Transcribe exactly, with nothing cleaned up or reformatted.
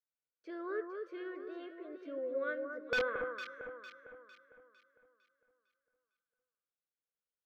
To look too deep into one's glass.